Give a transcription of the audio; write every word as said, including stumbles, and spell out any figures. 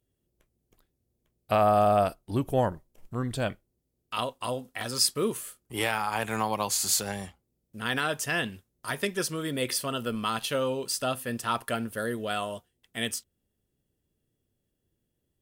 Uh, lukewarm. Room temp. I'll, I'll, as a spoof. Yeah, I don't know what else to say. Nine out of ten. I think this movie makes fun of the macho stuff in Top Gun very well, and it's